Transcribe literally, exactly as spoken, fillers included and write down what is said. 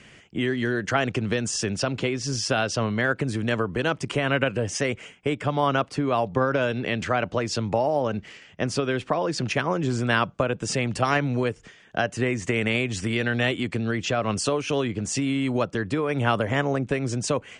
You're, you're trying to convince, in some cases, uh, some Americans who've never been up to Canada to say, hey, come on up to Alberta and, and try to play some ball. And, and so there's probably some challenges in that. But at the same time, with uh, today's day and age, the internet, you can reach out on social. You can see what they're doing, how they're handling things. And so